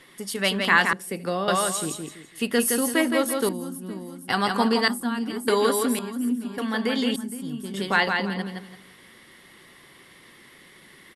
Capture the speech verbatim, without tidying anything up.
Se tiver em casa que você goste, fica super gostoso. É uma combinação agridoce mesmo, fica uma delícia. De qualho combina